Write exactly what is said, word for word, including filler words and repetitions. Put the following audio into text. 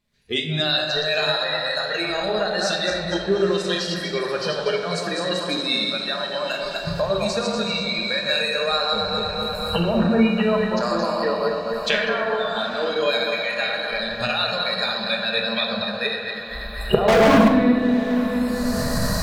In generale, la prima ora, adesso andiamo un po' più nello specifico, lo facciamo con i nostri ospiti, parliamo con Paolo Ghisoni, ben ritrovato. Buon pomeriggio. Ciao, ciao. Certo, a noi lo è anche Gaetano, che abbiamo imparato, Gaetano, ben ritrovato da te. Ciao.